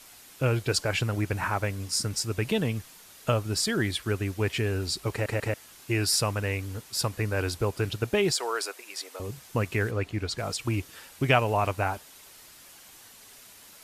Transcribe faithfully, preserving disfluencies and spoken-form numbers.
a discussion that we've been having since the beginning of the series, really, which is, okay, okay, okay, is summoning something that is built into the base, or is it the easy mode? Like Gary, like you discussed, we we got a lot of that